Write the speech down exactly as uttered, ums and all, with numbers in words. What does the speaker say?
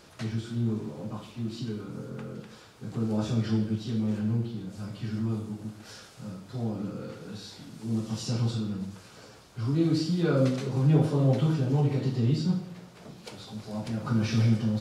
Et je souligne en particulier aussi le, la collaboration avec Jérôme Petit et Moyen-Lano, qui, à qui je dois beaucoup pour euh, mon apprentissage dans ce domaine. Je voulais aussi euh, revenir aux fondamentaux finalement du cathétérisme, ce qu'on pourra appeler après la chirurgie interventionnelle.